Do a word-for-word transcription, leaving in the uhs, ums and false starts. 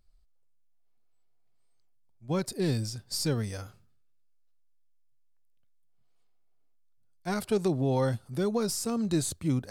What is Syria? After the war, there was some dispute